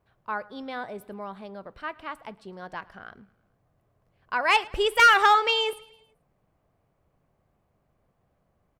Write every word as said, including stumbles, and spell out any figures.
Our email is the moral hangover podcast at gmail dot com. All right, peace out, homies.